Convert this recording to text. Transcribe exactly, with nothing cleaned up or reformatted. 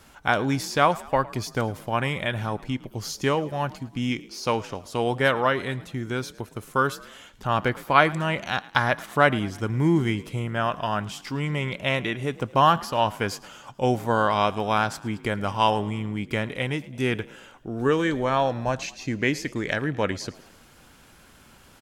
At least South Park is still funny and how people still want to be social. So we'll get right into this with the first topic. Five Nights at Freddy's, the movie, came out on streaming and it hit the box office over uh, the last weekend, the Halloween weekend, and it did really well, much to basically everybody's surprise.